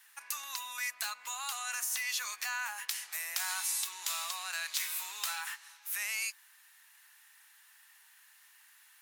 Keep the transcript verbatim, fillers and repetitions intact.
Tu Ita, bora se jogar, é a sua hora de voar, vem.